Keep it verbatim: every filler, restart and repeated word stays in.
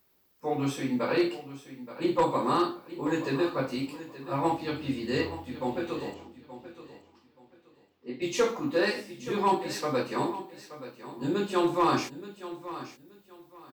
Pont de Suinbarik, les pompes à main, ou les thèmes pratiques, à remplir puis vider, du pompette au don. Et puis Tchop Kouté, du rempli Srabatian, ne me tient devant un